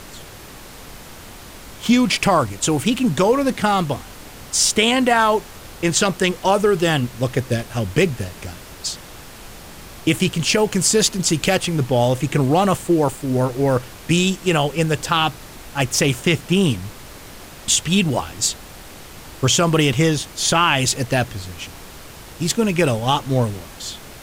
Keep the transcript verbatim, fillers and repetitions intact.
Huge target. So if he can go to the combine, stand out in something other than, look at that, how big that guy is. If he can show consistency catching the ball, if he can run a four four or be, you know, in the top, I'd say fifteen, speed-wise, for somebody at his size at that position, he's going to get a lot more looks.